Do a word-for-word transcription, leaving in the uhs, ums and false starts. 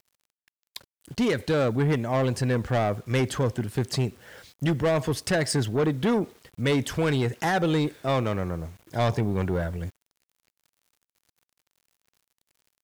D F Dub, we're hitting Arlington Improv, May twelfth through the fifteenth. New Braunfels, Texas, what it do? May twentieth. Abilene. Oh, no, no, no, no. I don't think we're going to do Abilene.